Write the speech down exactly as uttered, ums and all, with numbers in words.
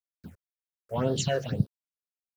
One second.